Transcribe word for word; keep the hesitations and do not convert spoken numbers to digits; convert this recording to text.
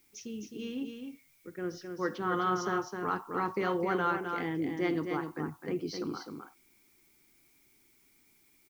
T E. We're going to support John Ossoff, Rock, Raphael Warnock, and Daniel Blackman. Thank you so much.